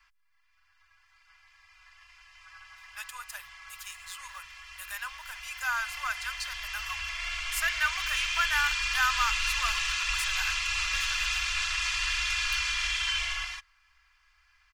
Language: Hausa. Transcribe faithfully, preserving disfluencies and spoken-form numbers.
na total da ke zuwa daga nan muka miƙa zuwa junction na ɗan abu sannan muka yi kwana dama zuwa rukunin masana'antu na sharaɗa.